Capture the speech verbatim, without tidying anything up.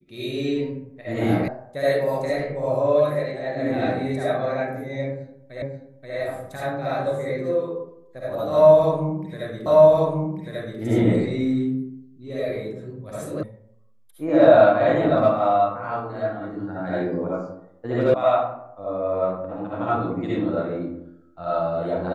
bikin kayak cari pohon cari pohon cari cari lagi cabarannya kayak kayak cangkal atau V itu kita potong kita kita bikin sendiri iya kayak gitu pasti iya kayaknya nggak bakal tahu kan namanya usaha itu bos. Saya juga pak eh, teman-teman aku bikin dari eh, yang